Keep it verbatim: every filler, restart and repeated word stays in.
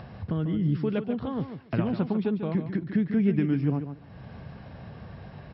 Il faut de la contrainte, sinon ça ne fonctionne pas. Que, que, que, qu'il y ait des mesures